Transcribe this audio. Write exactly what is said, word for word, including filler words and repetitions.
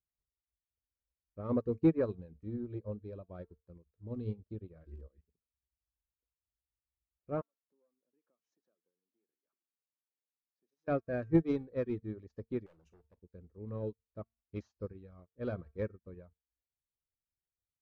Raamatun kirjallinen tyyli on vielä vaikuttanut moniin kirjailijoihin. Raamattu on rikas sisältöinen kirja. Se sisältää hyvin erityylistä kirjallisuutta, kuten runoutta, historiaa, elämäkertoja.